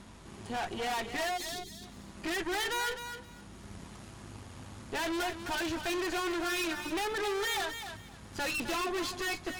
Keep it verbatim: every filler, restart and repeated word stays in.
Yeah, good. Good rhythm. Then look, close your fingers on the ring. Remember to lift, so you don't restrict the